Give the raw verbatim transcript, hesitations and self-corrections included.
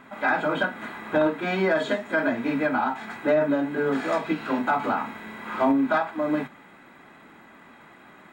cả sổ sách từ cái sách cái này kia cái nọ đem lên đưa cái office công tác làm công tác mới mới